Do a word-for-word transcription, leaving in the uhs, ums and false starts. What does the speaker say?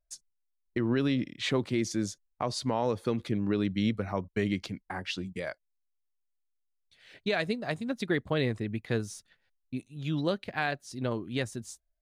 it really showcases how small a film can really be, but how big it can actually get. Yeah, I think I think that's a great point, Anthony, because you, you look at, you know, yes, it's